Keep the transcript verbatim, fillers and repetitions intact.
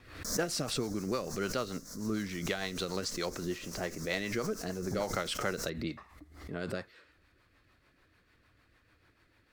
That stuff's all good and well, but it doesn't lose you games unless the opposition take advantage of it, and to the Gold Coast credit, they did. You know, they